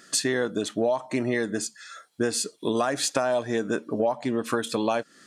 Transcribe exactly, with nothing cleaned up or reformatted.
here, this walking here, this this lifestyle here, that walking refers to life.